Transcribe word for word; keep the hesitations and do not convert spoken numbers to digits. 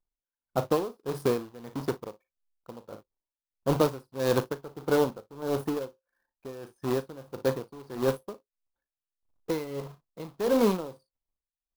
a todos es el beneficio propio, como tal. Entonces, eh, respecto a tu pregunta, tú me decías que si es una estrategia sucia y esto, eh, en términos